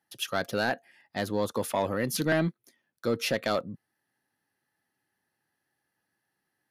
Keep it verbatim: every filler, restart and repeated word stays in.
subscribe to that, as well as go follow her Instagram. Go check out